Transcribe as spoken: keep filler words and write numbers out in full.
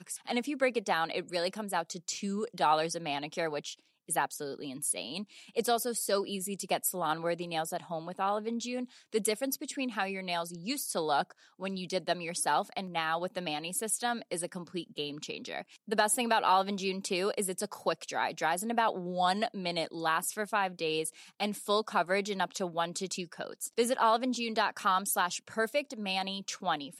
And if you break it down, it really comes out to two dollars a manicure, which is absolutely insane. It's also so easy to get salon-worthy nails at home with Olive and June. The difference between how your nails used to look when you did them yourself and now with the Mani system is a complete game changer. The best thing about Olive and June too is it's a quick dry. Dries in about one minute, lasts for five days, and full coverage in up to one to two coats. Visit olive and june dot com slash perfect mani twenty